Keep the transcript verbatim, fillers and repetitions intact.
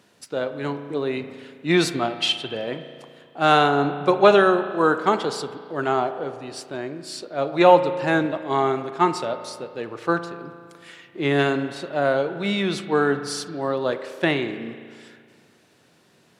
that we don't really use much today. Um, but whether we're conscious of, or not of these things, uh, we all depend on the concepts that they refer to. And uh, we use words more like fame,